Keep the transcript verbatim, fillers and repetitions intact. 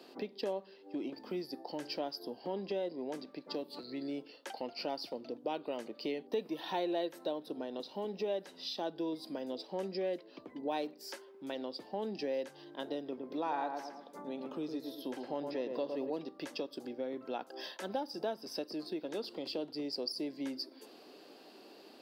picture, you increase the contrast to one hundred. We want the picture to really contrast from the background. Okay, take the highlights down to minus one hundred, shadows minus one hundred, whites minus one hundred, and then the blacks we increase it to one hundred because we want the picture to be very black. And that's that's the setting. So you can just screenshot this or save it